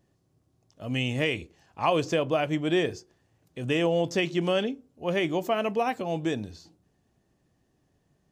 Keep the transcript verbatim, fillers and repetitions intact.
I mean, hey, I always tell black people this. If they don't take your money, well, hey, go find a black-owned business.